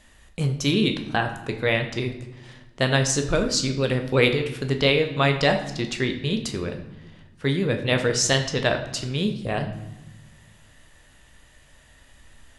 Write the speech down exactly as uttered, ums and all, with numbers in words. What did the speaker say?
"Indeed," laughed the Grand Duke. "Then I suppose you would have waited for the day of my death to treat me to it, for you have never sent it up to me yet."